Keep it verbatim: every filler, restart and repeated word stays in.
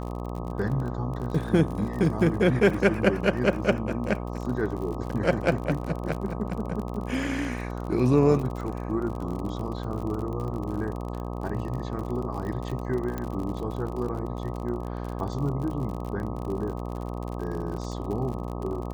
Ben de tam tersi. Niye abi bir ısındayım, bir ısındayım, sıcacık oldu. O zaman çok böyle duygusal şarkıları var, böyle hareketli şarkıları ayrı çekiyor beni, duygusal şarkıları ayrı çekiyor. Aslında biliyorsun ben böyle e, slow